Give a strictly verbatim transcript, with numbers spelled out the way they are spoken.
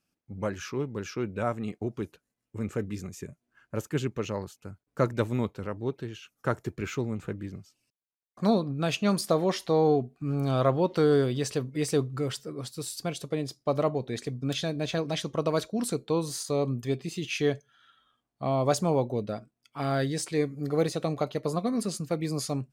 большой-большой давний опыт в инфобизнесе. Расскажи, пожалуйста, как давно ты работаешь, как ты пришел в инфобизнес? Ну, начнем с того, что работаю, если, если что, что, смотри, что понять под работу. Если начинать, начал, начал продавать курсы, то с две тысячи восьмого года. А если говорить о том, как я познакомился с инфобизнесом,